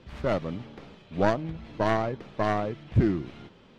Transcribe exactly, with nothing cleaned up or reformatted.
seven one five five two.